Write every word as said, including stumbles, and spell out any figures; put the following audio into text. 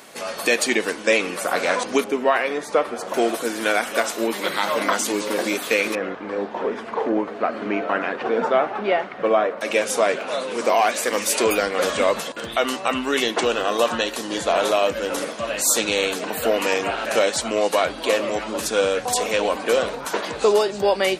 they're two different things, I guess. With the writing and stuff, it's cool because, you know, that's, that's always going to happen, that's always going to be a thing, and, you know, it's cool, like, for me financially and stuff. Yeah. But, like, I guess, like, with the artist thing, I'm still learning on the job. I'm I'm really enjoying it. I love making music I love and singing, performing, but it's more about getting more people to, to hear what I'm doing. But what what made